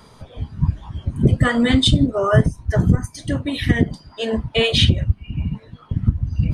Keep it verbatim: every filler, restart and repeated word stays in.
The convention was the first to be held in Asia.